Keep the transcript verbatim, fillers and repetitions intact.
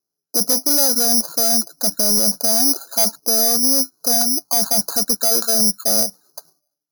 The popular rainforest cafe restaurants have the obvious turn of a tropical rainforest.